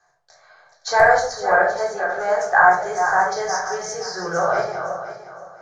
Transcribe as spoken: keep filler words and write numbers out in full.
Cherr's work has influenced artists such as Chrissy Zullo and